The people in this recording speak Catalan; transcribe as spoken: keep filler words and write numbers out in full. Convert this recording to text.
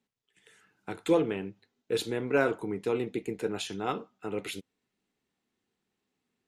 Actualment és membre del Comitè Olímpic Internacional en representació de França.